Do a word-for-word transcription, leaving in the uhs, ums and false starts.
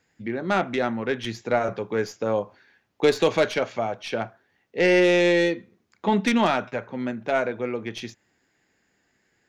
Ma abbiamo registrato questo, questo faccia a faccia e continuate a commentare quello che ci